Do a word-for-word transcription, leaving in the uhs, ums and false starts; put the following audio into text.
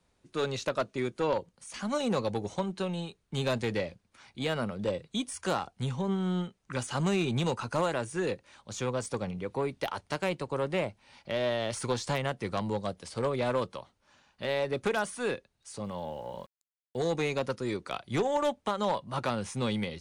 ことにしたかっていうと、寒いのが僕本当に苦手で嫌なので、いつか日本が寒いにもかかわらず、お正月とかに旅行行ってあったかいところで、えー、過ごしたいなっていう願望があって、それをやろうと。えー、で、プラス、その、欧米型というか、ヨーロッパのバカンスのイメージ。